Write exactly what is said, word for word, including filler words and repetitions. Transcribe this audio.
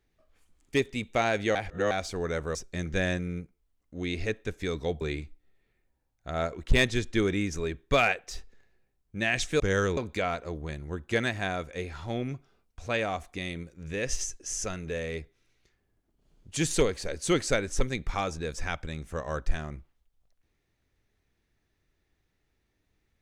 fifty-five yard pass or whatever, and then we hit the field goal. Uh, we can't just do it easily, but Nashville barely got a win. We're going to have a home playoff game this Sunday. Just so excited. So excited. Something positive is happening for our town.